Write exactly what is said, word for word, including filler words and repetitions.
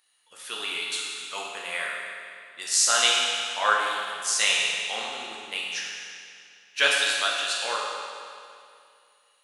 affiliates with the open air, is sunny, hearty, and sane only with nature, just as much as art.